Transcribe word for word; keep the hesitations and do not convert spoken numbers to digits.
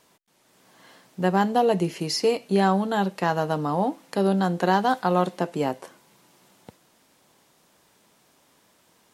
Davant de l'edifici hi ha una arcada de maó que dóna entrada a l'hort tapiat.